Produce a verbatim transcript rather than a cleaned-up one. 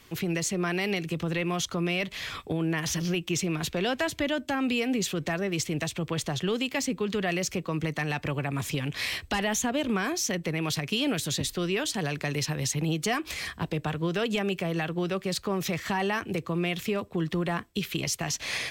Un fin de semana en el que podremos comer unas riquísimas pelotas, pero también disfrutar de distintas propuestas lúdicas y culturales que completan la programación. Para saber más, tenemos aquí en nuestros estudios a la alcaldesa de Senilla, a Pepa Argudo, y a Micaela Argudo, que es concejala de Comercio, Cultura y Fiestas.